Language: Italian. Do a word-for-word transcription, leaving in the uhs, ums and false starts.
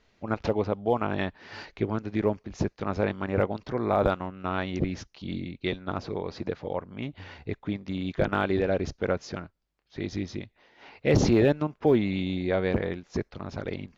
Un'altra cosa buona è che quando ti rompi il setto nasale in maniera controllata non hai rischi che il naso si deformi e quindi i canali della respirazione. Sì, sì, sì. Eh sì, e non puoi avere il setto nasale in-